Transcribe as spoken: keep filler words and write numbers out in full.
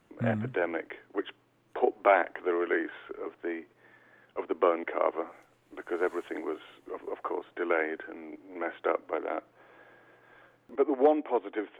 mm. epidemic, which put back the release of the of the bone carver, because everything was, of, of course, delayed and messed up by that. But the one positive